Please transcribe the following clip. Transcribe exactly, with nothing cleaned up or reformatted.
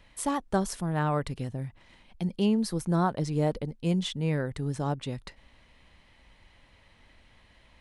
sat thus for an hour together, and Eames was not as yet an inch nearer to his object.